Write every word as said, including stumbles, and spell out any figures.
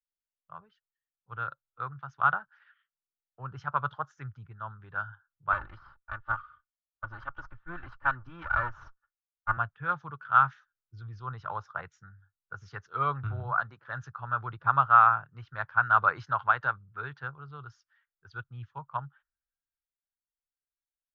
glaube ich. Oder irgendwas war da. Und ich habe aber trotzdem die genommen wieder, weil ich einfach also, ich habe das Gefühl, ich kann die als Amateurfotograf sowieso nicht ausreizen, dass ich jetzt irgendwo Mhm. an die Grenze komme, wo die Kamera nicht mehr kann, aber ich noch weiter wollte oder so, das das wird nie vorkommen.